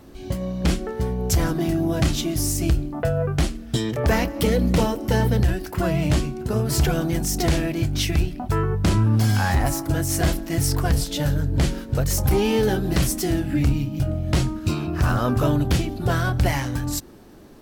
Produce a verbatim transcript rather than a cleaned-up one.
Tell me what you see. The back and forth of an earthquake or a strong and sturdy tree. I ask myself this question, but it's still a mystery. How I'm gonna keep my balance.